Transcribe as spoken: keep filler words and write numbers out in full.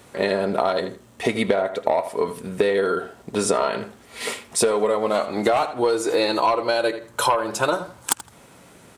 and I piggybacked off of their design. So what I went out and got was an automatic car antenna.